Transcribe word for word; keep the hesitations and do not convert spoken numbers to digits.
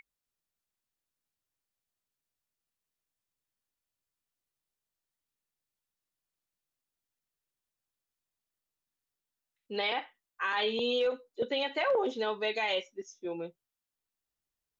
Né? Aí eu, eu tenho até hoje, né, o V H S desse filme.